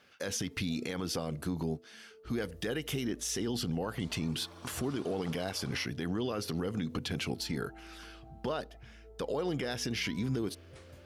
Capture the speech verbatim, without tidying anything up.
S A P, Amazon, Google, who have dedicated sales and marketing teams for the oil and gas industry. They realize the revenue potential is here. But the oil and gas industry, even though it's